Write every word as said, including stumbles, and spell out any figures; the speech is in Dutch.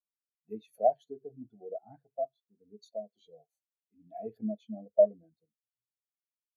Deze vraagstukken moeten worden aangepakt door de lidstaten zelf, in hun eigen nationale parlementen.